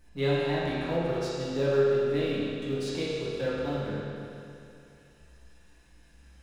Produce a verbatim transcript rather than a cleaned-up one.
The unhappy culprits endeavored in vain to escape with their plunder.